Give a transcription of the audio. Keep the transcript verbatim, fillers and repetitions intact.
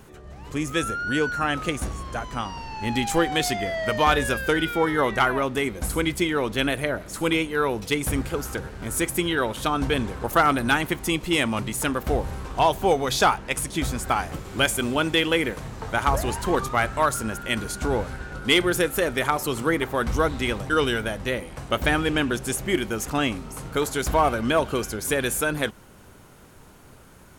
Please visit real crime cases dot com. In Detroit, Michigan, the bodies of thirty-four-year-old Dyrell Davis, twenty-two-year-old Jeanette Harris, twenty-eight-year-old Jason Koster, and sixteen-year-old Sean Bender were found at nine fifteen p.m. on December fourth. All four were shot execution style. Less than one day later, the house was torched by an arsonist and destroyed. Neighbors had said the house was raided for drug dealing earlier that day, but family members disputed those claims. Koster's father, Mel Koster, said his son had